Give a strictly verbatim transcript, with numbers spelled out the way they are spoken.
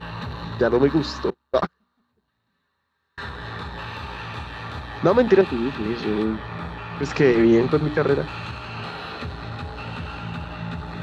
Ya no me gustó. No, mentira, sí, sí, sí. Pues que bien con mi carrera.